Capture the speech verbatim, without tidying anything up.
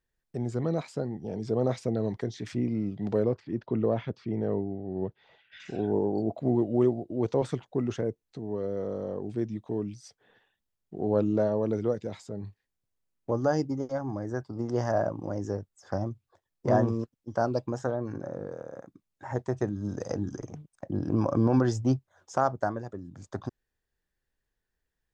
إن زمان أحسن، يعني زمان أحسن لمّا ما كانش في الموبايلات في إيد كل واحد فينا و و وك و والتواصل كلّه شات و وvideo calls والّا والّا دلوقتي أحسن؟ والله دي ليها مميزات ودي ليها مميزات فاهم؟ إمم. يعني أنت عندك مثلًا آآ حتّة ال ال الم الmemories دي صعب تعملها بال بالتكن